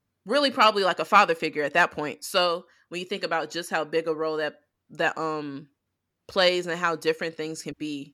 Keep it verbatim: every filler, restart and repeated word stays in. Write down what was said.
really probably like a father figure at that point. So when you think about just how big a role that that um plays and how different things can be,